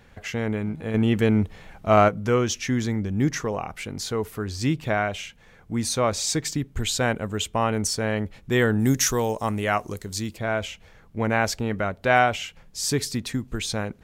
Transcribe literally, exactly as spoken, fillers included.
and, and even uh, those choosing the neutral option. So for Zcash, we saw sixty percent of respondents saying they are neutral on the outlook of Zcash. When asking about Dash, sixty-two percent